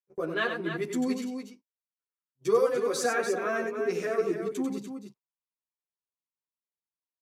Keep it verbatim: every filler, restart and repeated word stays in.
ko natni bituuji joni ko saaje maani ɓuri heewde bituuji